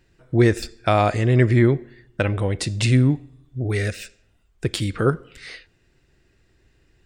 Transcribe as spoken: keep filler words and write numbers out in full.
with uh, an interview that I'm going to do with the keeper.